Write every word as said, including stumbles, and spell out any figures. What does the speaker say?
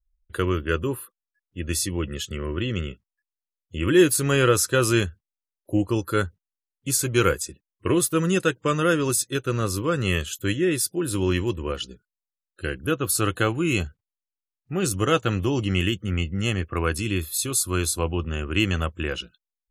сороковых годов и до сегодняшнего времени являются мои рассказы «Куколка» и «Собиратель». Просто мне так понравилось это название, что я использовал его дважды. Когда-то в сороковые мы с братом долгими летними днями проводили все свое свободное время на пляже.